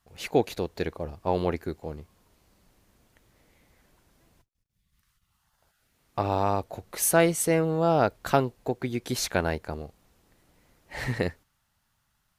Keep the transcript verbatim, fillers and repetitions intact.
飛行機通ってるから、青森空港に。あー、国際線は韓国行きしかないかも。